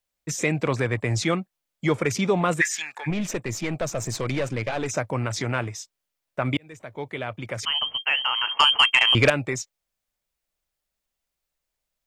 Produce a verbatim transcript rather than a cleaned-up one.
centros de detención y ofrecido más de cinco mil setecientas asesorías legales a connacionales. También destacó que la aplicación de migrantes